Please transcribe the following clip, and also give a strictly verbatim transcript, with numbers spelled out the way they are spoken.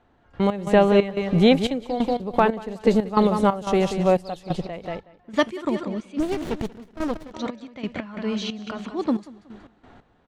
Ми взяли дівчинку, буквально через тиждень-два ми знали, що є ще двоє старших дітей. За півроку у сім'ї підписало п'ятеро дітей, пригадує жінка. Згодом